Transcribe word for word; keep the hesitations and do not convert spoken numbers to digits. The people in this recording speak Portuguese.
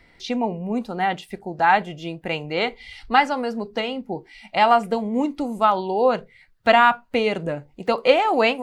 estimam muito, né, a dificuldade de empreender, mas ao mesmo tempo elas dão muito valor para a perda. Então eu, hein,